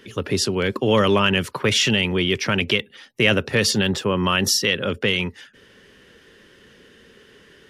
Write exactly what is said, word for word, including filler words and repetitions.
particular piece of work, or a line of questioning where you're trying to get the other person into a mindset of being